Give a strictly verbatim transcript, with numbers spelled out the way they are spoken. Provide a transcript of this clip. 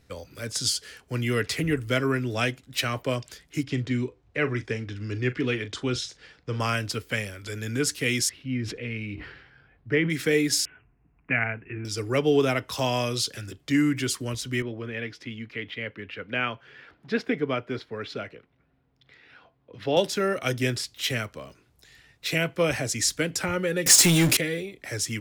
No, that's just when you're a tenured veteran like Ciampa, he can do everything to manipulate and twist the minds of fans. And in this case, he's a babyface that is a rebel without a cause, and the dude just wants to be able to win the N X T U K Championship. Now, just think about this for a second. Walter against Ciampa. Ciampa, has he spent time in N X T U K? Has he